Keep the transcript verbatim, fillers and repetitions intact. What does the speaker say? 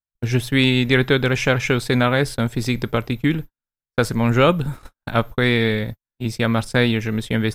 Je suis directeur de recherche au C N R S en physique de particules. Ça, c'est mon job. Après, ici à Marseille, je me suis investi